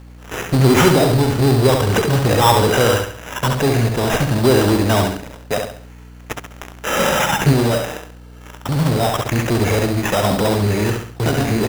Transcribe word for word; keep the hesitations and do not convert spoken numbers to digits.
You know, we heard that move really well and it must be a lot of the earth. I'm thinking it's something really, really known. Yeah. I tell you what, I'm going to walk a few through the head of you so I don't blow in your ears. Listen to you.